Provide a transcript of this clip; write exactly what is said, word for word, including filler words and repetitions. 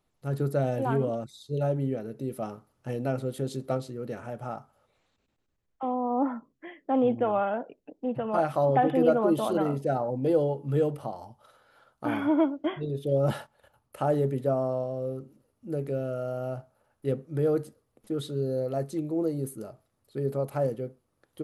他就在离哪里？我十来米远的地方。哎，那个时候确实当时有点害怕。哦，那你怎嗯，么你怎么还好我就当时你怎么跟他对做呢？视了一下，我没有没有跑啊，所以说他也比较那个也没有就是来进攻的意思，所以说他也就